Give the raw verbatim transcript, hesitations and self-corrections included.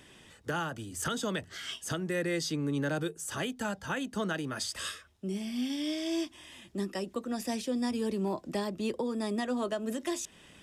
ダービーさん勝目、はい、サンデーレーシングに並ぶ最多タイとなりましたね。えなんか一国の最初になるよりもダービーオーナーになる方が難しい。